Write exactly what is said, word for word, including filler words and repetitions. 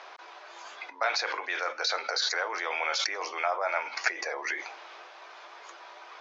Van ser propietat de Santes Creus i el monestir els donava en emfiteusi.